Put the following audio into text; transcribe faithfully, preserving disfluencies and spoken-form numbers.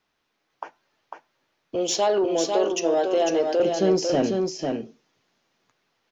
Unzalu motortxo batean etortzen zen.